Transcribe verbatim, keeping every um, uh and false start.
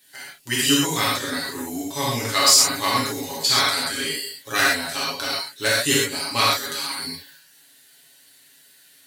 วิทยุเพื่อความตระหนักรู้ข้อมูลข่าวสารความมั่นคงของชาติทางทะเลรายงานข่าวอากาศและเทียบเวลามาตรฐาน